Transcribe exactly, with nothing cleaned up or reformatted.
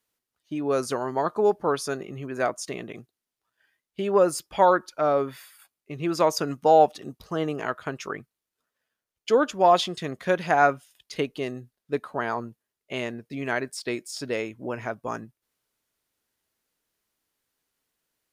He was a remarkable person, and he was outstanding. He was part of, and he was also involved in planning our country. George Washington could have taken the crown, and the United States today would have won.